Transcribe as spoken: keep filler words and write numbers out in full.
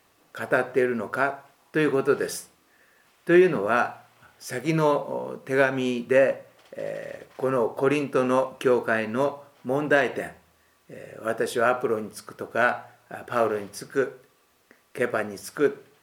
語っているのかということです。というのは、先の手紙で、えー、このコリントの教会の問題点、えー、私はアポロにつくとか、パウロにつく、ケパにつく、